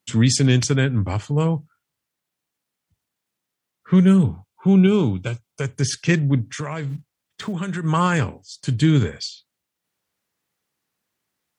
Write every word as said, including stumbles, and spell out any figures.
recent incident in Buffalo? Who knew? Who knew that, that this kid would drive two hundred miles to do this?